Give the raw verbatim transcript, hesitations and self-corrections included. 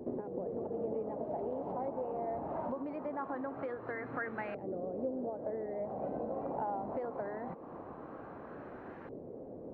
Tapos, nakabigyan rin ako sa Ace Hardware. Bumili din ako ng filter for my, ano, yung water uh, filter.